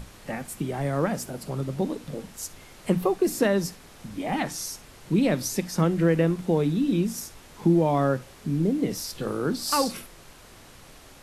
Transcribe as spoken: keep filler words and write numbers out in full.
That's the I R S. That's one of the bullet points. And Focus says, yes, we have six hundred employees who are ministers. Oh.